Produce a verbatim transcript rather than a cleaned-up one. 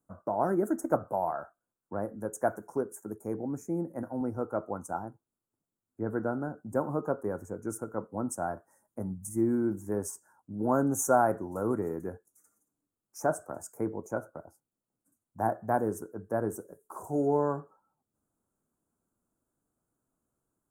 a bar. You ever take a bar, right, that's got the clips for the cable machine and only hook up one side? You ever done that? Don't hook up the other side. Just hook up one side and do this one side loaded chest press, cable chest press. That that is that is a core